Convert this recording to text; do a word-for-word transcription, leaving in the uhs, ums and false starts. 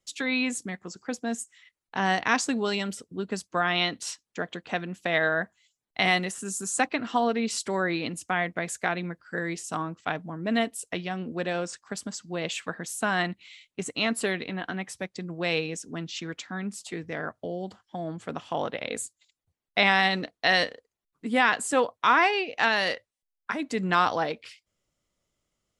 Mysteries, Miracles of Christmas, uh, Ashley Williams, Lucas Bryant, director Kevin Fair. And this is the second holiday story inspired by Scotty McCreery's song Five More Minutes. A young widow's Christmas wish for her son is answered in unexpected ways when she returns to their old home for the holidays. And uh, yeah, so I uh, I did not like